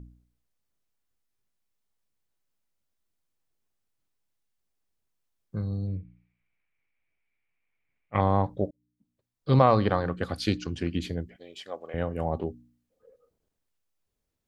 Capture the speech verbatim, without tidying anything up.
음, 아, 꼭 음악이랑 이렇게 같이 좀 즐기시는 편이신가 보네요, 영화도.